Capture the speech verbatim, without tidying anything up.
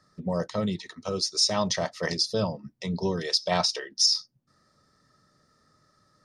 Morricone to compose the soundtrack for his film, Inglourious Basterds.